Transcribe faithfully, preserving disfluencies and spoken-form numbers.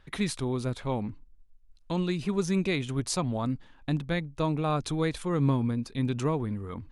Christo was at home. Only he was engaged with someone and begged Danglars to wait for a moment in the drawing room.